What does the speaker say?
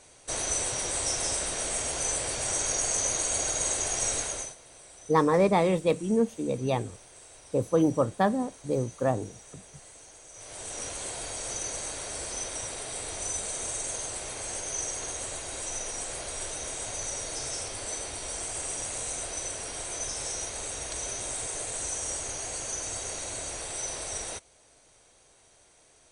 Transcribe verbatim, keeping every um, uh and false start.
La madera es de pino siberiano, que fue importada de Ucrania.